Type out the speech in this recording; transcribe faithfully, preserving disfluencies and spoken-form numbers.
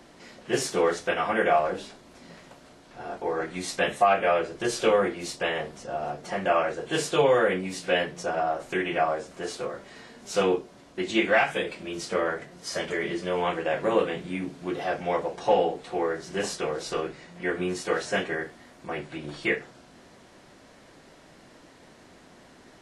This store spent one hundred dollars, uh, or you spent five dollars at this store, you spent uh, ten dollars at this store, and you spent uh, thirty dollars at this store. So the geographic mean store center is no longer that relevant. You would have more of a pull towards this store, so your mean store center might be here.